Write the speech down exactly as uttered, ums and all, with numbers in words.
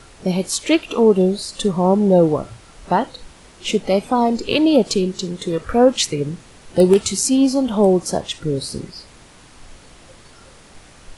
They had strict orders to harm no one, but, should they find any attempting to approach them, they were to seize and hold such persons.